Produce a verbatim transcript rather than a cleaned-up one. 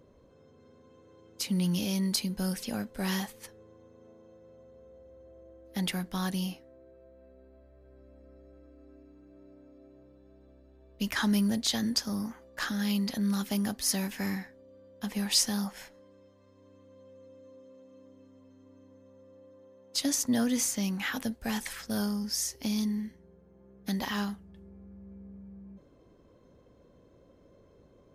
tuning in to both your breath and your body, becoming the gentle, kind, and loving observer of yourself. Just noticing how the breath flows in and out.